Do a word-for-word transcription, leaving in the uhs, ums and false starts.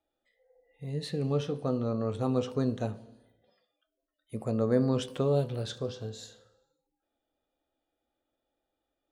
Es hermoso cuando nos damos cuenta y cuando vemos todas las cosas